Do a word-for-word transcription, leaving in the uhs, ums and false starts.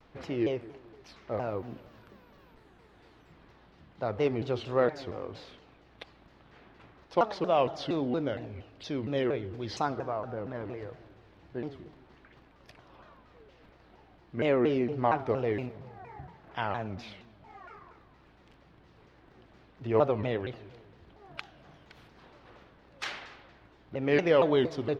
to um, that David just read to us. Talks about two women, two Mary. We sang about them earlier. Mary Magdalene and the other Mary. They made their way to the